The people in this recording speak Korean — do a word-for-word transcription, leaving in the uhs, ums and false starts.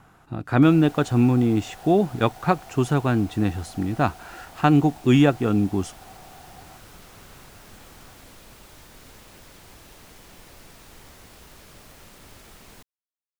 감염내과 전문의이시고 역학조사관 지내셨습니다. 한국의학연구소